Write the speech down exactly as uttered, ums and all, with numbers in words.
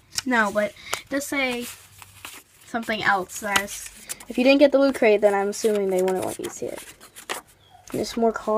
No, but it does say something else. That's, if you didn't get the Loot Crate, then I'm assuming they wouldn't want you to see it. There's more cards.